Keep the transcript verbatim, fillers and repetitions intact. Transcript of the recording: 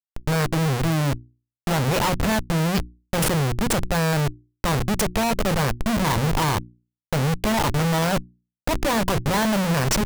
เลยเป็นหนูดีหวังให้เอาภาพนี้ไปเสนอผู้จัดการก่อนที่จะแก้กระดาษที่หาไม่ออกแต่เมื่อแก้ออกมาแล้วก็ปรากฏว่ามันหาใช้